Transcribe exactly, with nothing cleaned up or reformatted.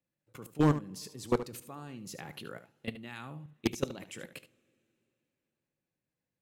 Performance is what defines Acura, and now it's electric.